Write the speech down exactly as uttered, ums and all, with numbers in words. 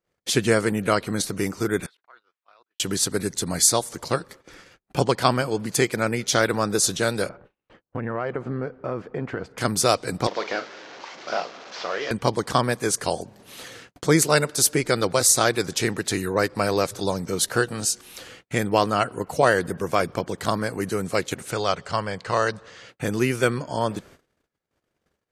Should you have any documents to be included as part of the file, it should be submitted to myself, the clerk. Public comment will be taken on each item on this agenda. When your item of interest comes up and public, uh, sorry, and public comment is called, please line up to speak on the west side of the chamber to your right, my left, along those curtains. And while not required to provide public comment, we do invite you to fill out a comment card and leave them on the